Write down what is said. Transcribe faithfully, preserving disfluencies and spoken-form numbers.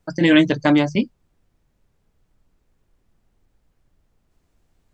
¿Has tenido un intercambio así?